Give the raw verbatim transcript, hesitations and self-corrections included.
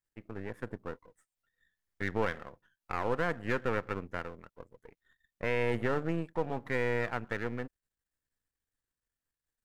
y ese tipo de cosas. Y bueno, ahora yo te voy a preguntar una cosa a ti. Eh, yo vi como que anteriormente